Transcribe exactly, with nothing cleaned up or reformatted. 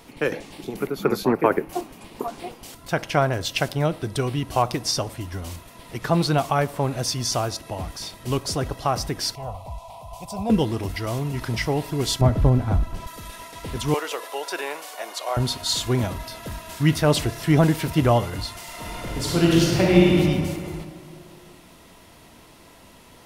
Hey, can you put this, put in, this in your pocket? Tech China is checking out the Dobi Pocket Selfie Drone. It comes in an iPhone S E-sized box. It looks like a plastic scarab. It's a nimble little drone you control through a smartphone app. Its rotors are bolted in and its arms swing out. Retails for three hundred fifty dollars. Its footage is ten eighty p.